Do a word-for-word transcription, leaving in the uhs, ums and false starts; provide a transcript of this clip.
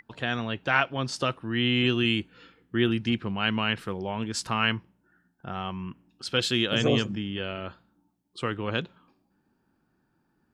canon. Like that one stuck really, really deep in my mind for the longest time. Um, especially That's any awesome. of the. Uh... Sorry, go ahead.